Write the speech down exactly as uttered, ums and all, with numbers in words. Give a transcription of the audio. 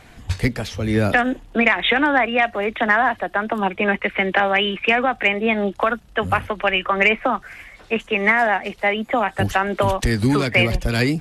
Qué casualidad. Yo, mira, yo no daría por hecho nada hasta tanto Martín no esté sentado ahí. Si algo aprendí en mi corto paso por el Congreso es que nada está dicho hasta tanto ¿Usted duda sucede. que va a estar ahí?